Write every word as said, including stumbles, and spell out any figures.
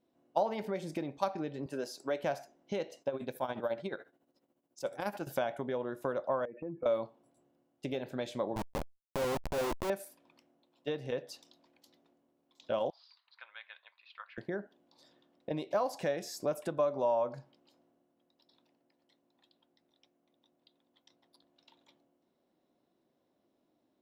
all the information is getting populated into this raycast hit that we defined right here. So after the fact, we'll be able to refer to R H info to get information about what we're doing. So if did hit else, it's going to make an empty structure here. In the else case, let's debug log